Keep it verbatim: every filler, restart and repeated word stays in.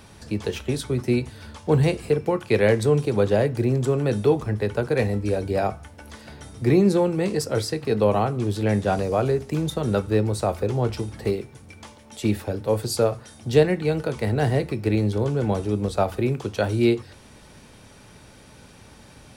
की तशखीस हुई थी, उन्हें एयरपोर्ट के रेड जोन के बजाय ग्रीन जोन में दो घंटे तक रहने दिया गया। ग्रीन जोन में इस अरसे के दौरान न्यूजीलैंड जाने वाले तीन सौ नब्बे मुसाफिर मौजूद थे। Chief health officer Janet young का कहना है कि ग्रीन जोन में मौजूद मुसाफिरीन को चाहिए